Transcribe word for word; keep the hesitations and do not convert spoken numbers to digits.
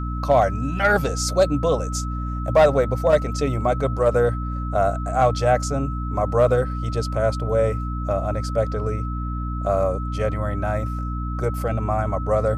car, nervous, sweating bullets. And by the way, before I continue, my good brother, uh, Al Jackson, my brother, he just passed away uh, unexpectedly, uh, January ninth. Good friend of mine, my brother.